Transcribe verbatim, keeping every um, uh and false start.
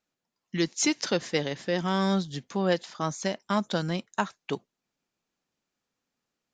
Le titre fait référence du poète français Antonin Artaud.